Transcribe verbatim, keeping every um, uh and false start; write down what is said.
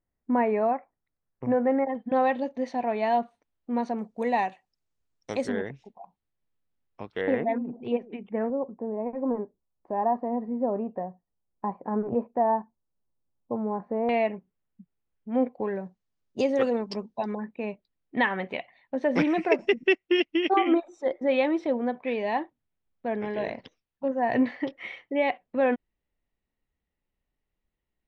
mayor, Mm, no tener, no haber desarrollado masa muscular. Eso me ok, preocupa. Y, ok. realmente- y, es- y tengo que, tendría que comenzar a hacer ejercicio ahorita. A, a mí está como hacer músculo. Y eso es lo Pero- que me preocupa más que... Nada, mentira. O sea, sí me preocupa. No, mi se- sería mi segunda prioridad, pero no lo Ok. es. O sea, sería, pero